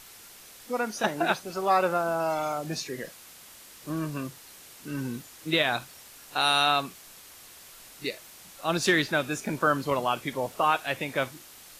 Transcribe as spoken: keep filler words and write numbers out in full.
What I'm saying, just, there's a lot of uh, mystery here. Mm-hmm. Mm-hmm. Yeah. Um, yeah. On a serious note, this confirms what a lot of people thought, I think, of